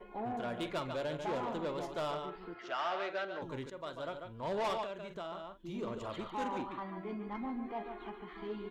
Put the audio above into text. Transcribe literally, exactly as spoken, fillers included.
कंत्राटी कामगारांची अर्थव्यवस्था ज्या वेगान नोकरीच्या बाजाराक नवो आकार दिता ती अजापित करपी.